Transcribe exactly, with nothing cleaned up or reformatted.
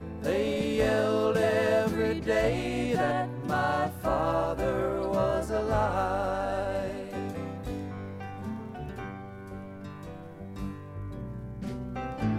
They yelled every day that my father was alive.